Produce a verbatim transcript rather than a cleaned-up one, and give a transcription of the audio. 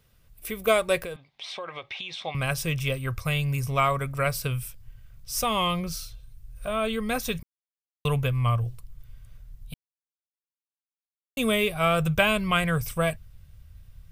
if you've got like a sort of a peaceful message, yet you're playing these loud, aggressive songs, uh, your message is a little bit muddled. Anyway, uh, the band Minor Threat